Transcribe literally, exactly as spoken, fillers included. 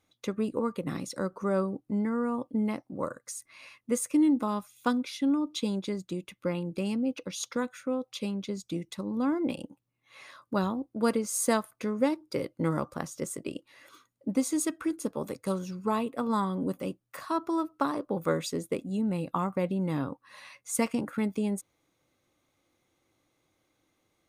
to reorganize or grow neural networks. This can involve functional changes due to brain damage or structural changes due to learning. Well, what is self-directed neuroplasticity? This is a principle that goes right along with a couple of Bible verses that you may already know. Second Corinthians